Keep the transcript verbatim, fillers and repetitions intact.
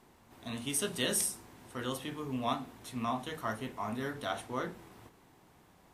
And the adhesive discs, for those people who want to mount their car kit on their dashboard.